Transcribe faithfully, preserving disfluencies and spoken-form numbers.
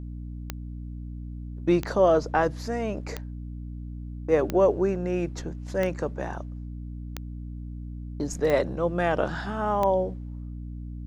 because I think that what we need to think about is that no matter how